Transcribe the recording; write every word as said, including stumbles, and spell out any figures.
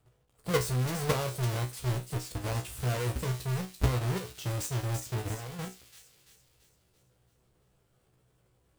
Okay, so news live for next week is to watch Friday the thirteenth, Bloody Witch in cinemas.